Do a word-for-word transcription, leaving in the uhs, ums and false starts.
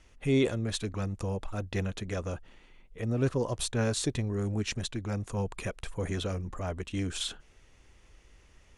He and Mister Glenthorpe had dinner together in the little upstairs sitting-room which Mister Glenthorpe kept for his own private use.